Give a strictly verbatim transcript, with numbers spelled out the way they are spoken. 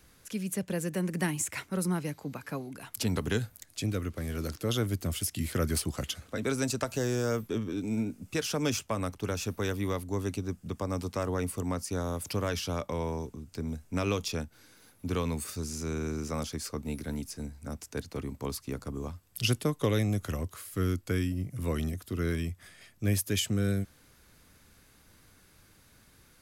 Wiceprezydent Gdańska. Rozmawia Kuba Kaługa. Dzień dobry. Dzień dobry, panie redaktorze. Witam wszystkich radiosłuchaczy. Panie prezydencie, taka e, pierwsza myśl pana, która się pojawiła w głowie, kiedy do pana dotarła informacja wczorajsza o tym nalocie dronów z, za naszej wschodniej granicy nad terytorium Polski, jaka była? Że to kolejny krok w tej wojnie, której no, jesteśmy